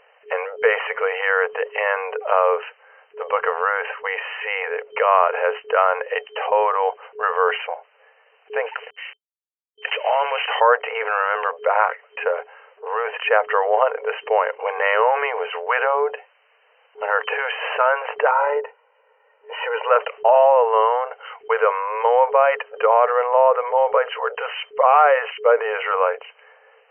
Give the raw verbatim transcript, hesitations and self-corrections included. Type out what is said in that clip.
And basically here at the end of the book of Ruth, we see that God has done a total reversal. I think it's almost hard to even remember back to Ruth chapter one at this point, when Naomi was widowed, when her two sons died, and she was left all alone with a Moabite daughter-in-law. The Moabites were despised by the Israelites.